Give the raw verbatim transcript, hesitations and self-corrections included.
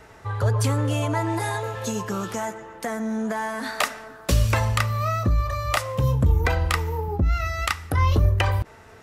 꽃향기만 남기고 갔단다.